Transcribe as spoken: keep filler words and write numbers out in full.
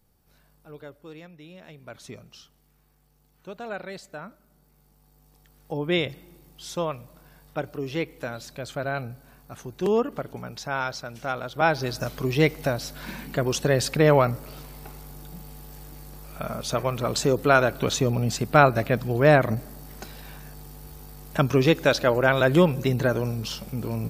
a el que podríem dir a inversions. Tota la resta o bé són per projectes que es faran a futur, per començar a assentar les bases de projectes que vostès creuen segons el seu pla d'actuació municipal d'aquest govern, en projectes que veuran la llum dintre d'uns